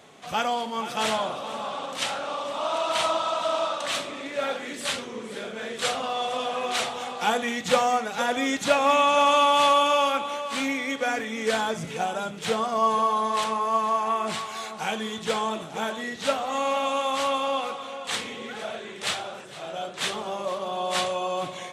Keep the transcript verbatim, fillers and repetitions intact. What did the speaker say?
خرامان خرام علی جان علی جان میبری از حرم جان علی جان علی جان